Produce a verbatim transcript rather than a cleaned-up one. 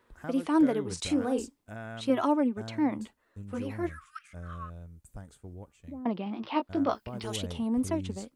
but he found that it was too late. Um, she had already returned, for he heard her voice. Um, thanks for watching. Down again and kept the book uh, until the way, she came in search of it.